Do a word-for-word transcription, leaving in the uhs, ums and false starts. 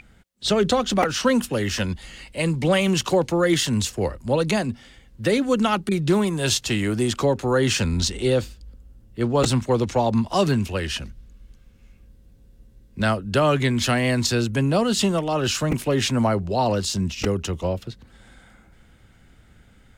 So he talks about shrinkflation and blames corporations for it. Well, again, they would not be doing this to you, these corporations, if it wasn't for the problem of inflation. Now, Doug in Cheyenne says, been noticing a lot of shrinkflation in my wallet since Joe took office.